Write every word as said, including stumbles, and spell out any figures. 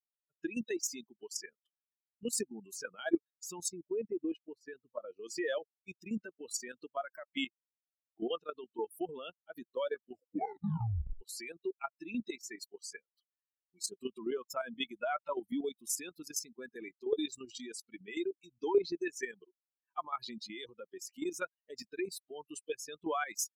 trinta e cinco por cento. No segundo cenário, são cinquenta e dois por cento para Josiel e trinta por cento para Capi. Contra doutor Furlan, a vitória por quatro por cento a trinta e seis por cento. O Instituto Real Time Big Data ouviu oitocentos e cinquenta eleitores nos dias primeiro e dois de dezembro. A margem de erro da pesquisa é de três pontos percentuais,